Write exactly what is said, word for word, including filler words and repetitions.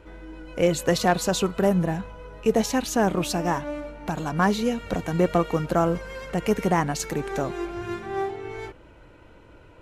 És deixar-se sorprendre i deixar-se arrossegar per la màgia, però també pel control d'aquest gran escriptor.